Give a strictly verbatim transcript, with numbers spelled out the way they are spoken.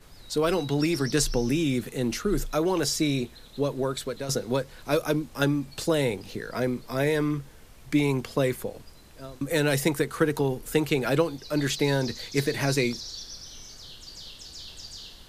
So I don't believe or disbelieve in truth. I want to see what works, what doesn't. What I, I'm I'm playing here. I'm I am being playful, um, and I think that critical thinking. I don't understand if it has a